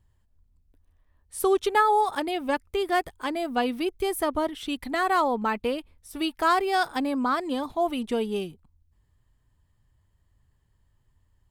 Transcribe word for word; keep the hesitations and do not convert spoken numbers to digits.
સૂચનાઓ અને વ્યક્તિગત અને વૈવિધ્યસભર શીખનારાઓ માટે સ્વીકાર્ય અને માન્ય હોવી જોઈએ.